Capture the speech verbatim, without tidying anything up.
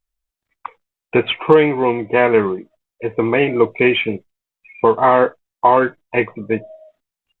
The String Room Gallery is the main location for art exhibits.